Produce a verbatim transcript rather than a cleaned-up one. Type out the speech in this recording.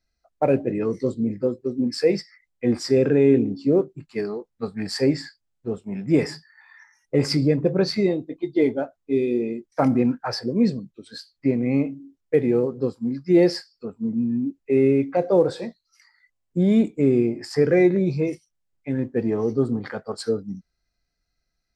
para el periodo dos mil dos a dos mil seis. Él se reeligió y quedó dos mil seis a dos mil diez. El siguiente presidente que llega eh, también hace lo mismo. Entonces tiene periodo dos mil diez a dos mil catorce y eh, se reelige en el periodo dos mil catorce a dos mil